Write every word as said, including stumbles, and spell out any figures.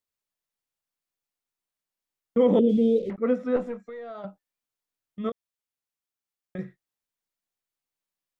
No, no, y con esto ya se fue a... No,